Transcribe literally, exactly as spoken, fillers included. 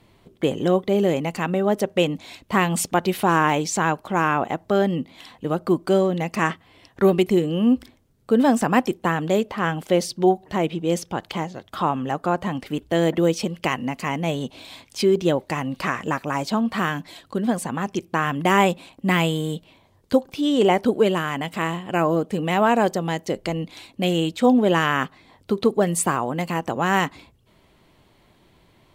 เปลี่ยนโลกได้เลยนะคะไม่ว่าจะเป็นทาง Spotify, SoundCloud, Apple หรือว่า Google นะคะรวมไปถึงคุณฟังสามารถติดตามได้ทาง Facebook Thai พี บี เอส พอดแคสต์ ดอท คอม แล้วก็ทาง Twitter ด้วยเช่นกันนะคะในชื่อเดียวกันค่ะหลากหลายช่องทางคุณฟังสามารถติดตามได้ในทุกที่และทุกเวลานะคะเราถึงแม้ว่าเราจะมาเจอกันในช่วงเวลาทุกๆวันเสาร์นะคะแต่ว่า